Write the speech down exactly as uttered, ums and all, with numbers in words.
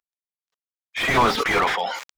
She was beautiful.